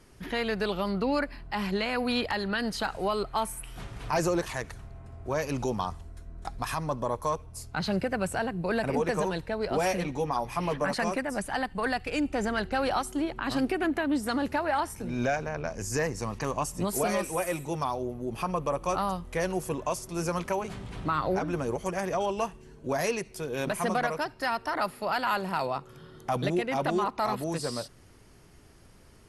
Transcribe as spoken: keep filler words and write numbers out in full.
خالد الغندور أهلاوي المنشأ والأصل. عايز أقول لك حاجة، وائل جمعة، محمد بركات، عشان كده بسألك بقول لك أنت زملكاوي أصلي. وائل جمعة ومحمد بركات، عشان كده بسألك بقول لك أنت زملكاوي أصلي، عشان كده أنت مش زملكاوي أصلي. لا لا لا، إزاي زملكاوي أصلي؟ نص وائل, نص. وائل جمعة ومحمد بركات آه. كانوا في الأصل زملكاوية. معقول؟ قبل ما يروحوا الأهلي. أه والله. وعيلة محمد بس بركات اعترف وقال على الهوا، لكن أنت ما اعترفتش.